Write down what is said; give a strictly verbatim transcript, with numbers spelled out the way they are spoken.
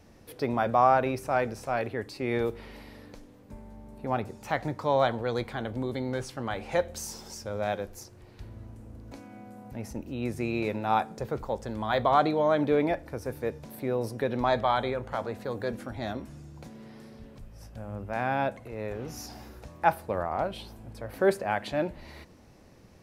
Lifting my body side to side here too. If you want to get technical, I'm really kind of moving this from my hips so that it's nice and easy and not difficult in my body while I'm doing it, because if it feels good in my body, it'll probably feel good for him. So that is effleurage. That's our first action.